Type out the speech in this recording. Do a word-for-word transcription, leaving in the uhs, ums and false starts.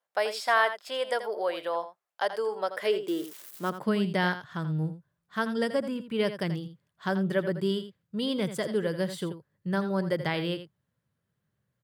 ꯄꯩꯁꯥ ꯆꯦꯗꯕꯨ ꯑꯣꯏꯔꯣ, ꯑꯗꯨ ꯃꯈꯩꯗꯤ ꯃꯈꯣꯏꯗ ꯍꯪꯉꯨ, ꯍꯪꯂꯒꯗꯤ ꯄꯤꯔꯛꯀꯅꯤ, ꯍꯪꯗ꯭ꯔꯕꯗꯤ ꯃꯤꯅ ꯆꯠꯂꯨꯔꯒꯁꯨ ꯅꯉꯣꯟꯗ ꯗꯥꯏꯔꯦꯛ